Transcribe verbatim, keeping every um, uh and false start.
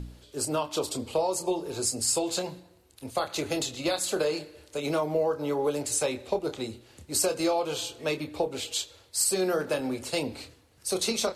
is not just implausible, it is insulting. In fact, you hinted yesterday that you know more than you were willing to say publicly. You said the audit may be published sooner than we think. So, Taoiseach,